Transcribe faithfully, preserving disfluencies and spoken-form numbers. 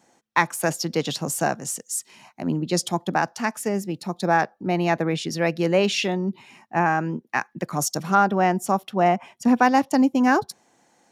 access to digital services. I mean, we just talked about taxes. We talked about many other issues, regulation, um, the cost of hardware and software. So have I left anything out?